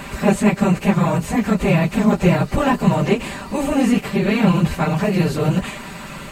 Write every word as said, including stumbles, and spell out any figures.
cinquante quarante cinquante et un quarante et un pour la commander, ou vous nous écrivez en nom de femme Radio Zone